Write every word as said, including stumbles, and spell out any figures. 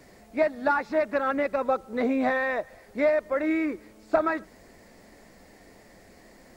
ये लाशें गिराने का वक्त नहीं है, ये बड़ी समझ